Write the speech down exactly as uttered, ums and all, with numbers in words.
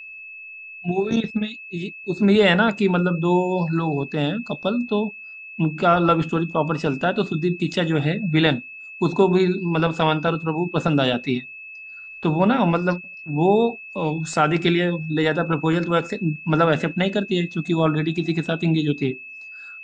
Movie इसमें ये- उसमें ये है ना कि मतलब दो लोग होते हैं कपल, तो उनका लव स्टोरी प्रॉपर चलता है, तो सुदीप किच्चा जो है विलन, उसको भी मतलब समांता रुद्र प्रभु पसंद आ जाती है। तो वो ना मतलब वो अ, शादी के लिए ले जाता है प्रपोजल, तो वो accept- मतलब एक्सेप्ट नहीं करती है क्योंकि वो ऑलरेडी किसी के साथ इंगेज होती है।